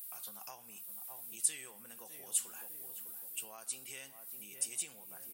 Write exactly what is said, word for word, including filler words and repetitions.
啊中的奥秘，以至于我们能够活出来。主啊，今天你洁净我们，